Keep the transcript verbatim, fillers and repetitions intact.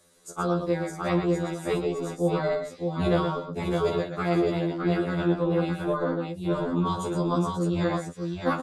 all of their findings and findings for, you know, you know, the crime and never going for, you know, multiple, multiple years.